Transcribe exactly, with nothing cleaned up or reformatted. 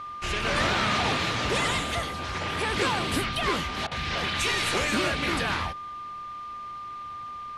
Here goes! Way to let me down!